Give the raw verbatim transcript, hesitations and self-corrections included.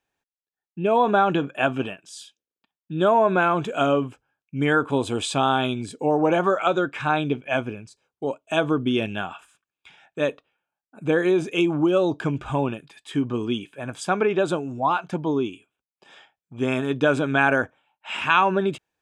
No amount of evidence, no amount of miracles or signs or whatever other kind of evidence will ever be enough. That there is a will component to belief. And if somebody doesn't want to believe, then it doesn't matter how many